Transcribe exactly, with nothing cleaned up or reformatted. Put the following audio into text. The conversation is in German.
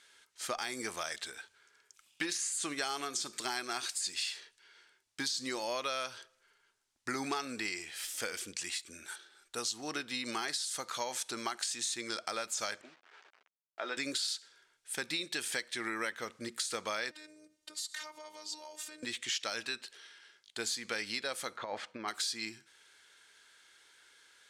für Eingeweihte. Bis zum Jahr neunzehnhundertdreiundachtzig, bis New Order Blue Monday veröffentlichten. Das wurde die meistverkaufte Maxi-Single aller Zeiten. Allerdings verdiente Factory Record nichts dabei, denn das Cover war so aufwendig gestaltet, dass sie bei jeder verkauften Maxi